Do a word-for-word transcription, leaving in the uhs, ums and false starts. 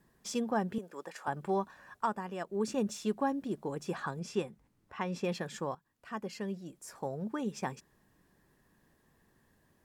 新冠病毒的传播，澳大利亚无限期关闭国际航线。潘先生说，他的生意从未像